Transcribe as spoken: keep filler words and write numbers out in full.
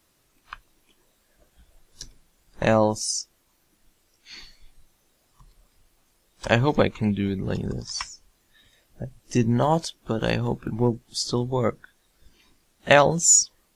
else. I hope I can do it like this. I did not, but I hope it will still work. Else